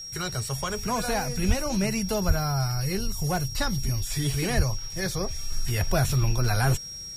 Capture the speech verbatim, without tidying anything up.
que no alcanzó a jugar en primera. No, o sea, primero un mérito para él jugar Champions. Sí. Primero, eso. Y después hacerle un gol al arco.